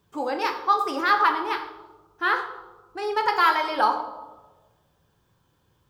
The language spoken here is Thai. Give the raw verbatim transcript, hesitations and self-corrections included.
ถูกแล้วเนี่ยห้องสี่ห้าพันนั้นเนี่ยฮะไม่มีมาตรการอะไรเลยเหรอ